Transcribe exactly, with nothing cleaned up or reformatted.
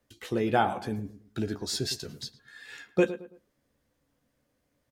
played out in political systems. But